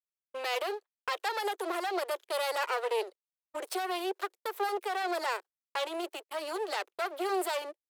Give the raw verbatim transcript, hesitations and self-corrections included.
Madam, आता मला तुम्हाला मदत करायला आवडेल. पुढच्या वेळी फक्त फोन करा मला आणि मी तिथं येऊन लॅपटॉप घेऊन जाईन.